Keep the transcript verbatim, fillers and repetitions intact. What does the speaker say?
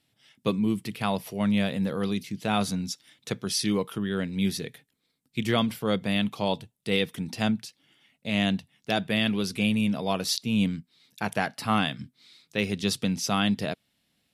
but moved to California in the early two thousands to pursue a career in music. He drummed for a band called Day of Contempt, and that band was gaining a lot of steam at that time. They had just been signed to